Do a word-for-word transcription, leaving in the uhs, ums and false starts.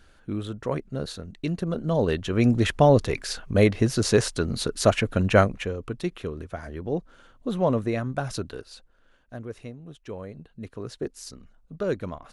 whose adroitness and intimate knowledge of English politics made his assistance at such a conjuncture particularly valuable, was one of the ambassadors, and with him was joined Nicholas Witsen, the burgomaster.